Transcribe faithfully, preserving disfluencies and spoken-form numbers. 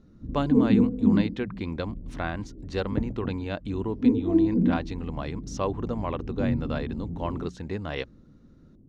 ജപ്പാനുമായും United Kingdom, France, Germany തുടങ്ങിയ European union രാജ്യങ്ങളുമായും സൗഹൃദം വളർത്തുക എന്നതായിരുന്നു കോൺഗ്രസിന്റെ നയം.